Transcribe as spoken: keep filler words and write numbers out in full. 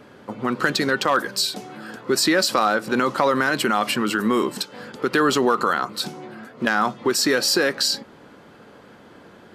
when printing their targets. With C S five, the no color management option was removed, but there was a workaround. Now, with C S six,